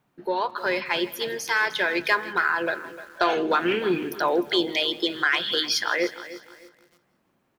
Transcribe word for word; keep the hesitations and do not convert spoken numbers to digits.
如果佢喺尖沙咀金馬倫道搵唔到便利店買汽水